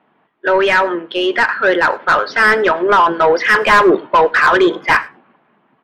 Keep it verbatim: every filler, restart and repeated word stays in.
老友唔記得去流浮山湧浪路參加緩步跑練習